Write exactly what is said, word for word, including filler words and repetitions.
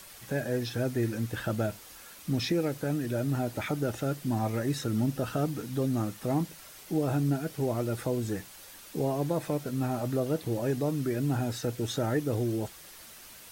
نتائج هذه الانتخابات، مشيرة إلى أنها تحدثت مع الرئيس المنتخب دونالد ترامب وهنأته على فوزه، وأضافت أنها أبلغته أيضا بأنها ستساعده